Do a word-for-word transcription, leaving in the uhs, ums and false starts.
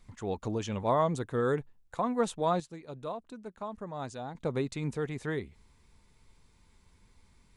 Actual collision of arms occurred, Congress wisely adopted the Compromise Act of eighteen thirty-three.